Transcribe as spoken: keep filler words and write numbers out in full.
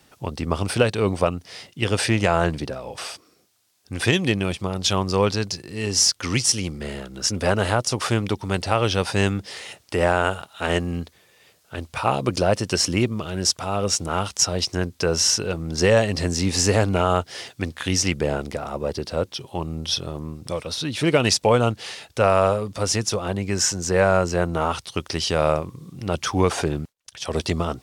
Und die machen vielleicht irgendwann ihre Filialen wieder auf. Ein Film, den ihr euch mal anschauen solltet, ist Grizzly Man. Das ist ein Werner Herzog-Film, dokumentarischer Film, der ein, ein Paar begleitet, das Leben eines Paares nachzeichnet, das ähm, sehr intensiv, sehr nah mit Grizzlybären gearbeitet hat. Und ähm, ja, das, ich will gar nicht spoilern, da passiert so einiges, ein sehr, sehr nachdrücklicher Naturfilm. Schaut euch den mal an.